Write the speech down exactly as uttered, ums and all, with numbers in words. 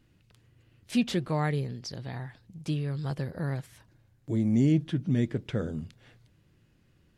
future guardians of our dear Mother Earth. We need to make a turn.